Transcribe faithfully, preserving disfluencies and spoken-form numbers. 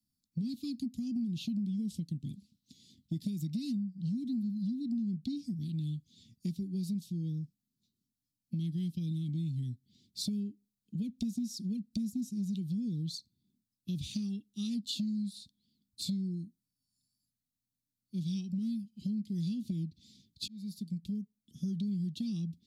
My fucking problem, and it shouldn't be your fucking problem. Because again, you wouldn't you wouldn't even be here right now if it wasn't for my grandfather not being here. So what business what business is it of yours of how I choose to of how my home care health aide chooses to comport her doing her job